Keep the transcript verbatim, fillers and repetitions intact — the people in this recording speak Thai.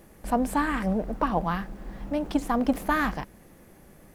ซ้ำซากเปล่าวะแม่งคิดซ้ำคิดซากอะ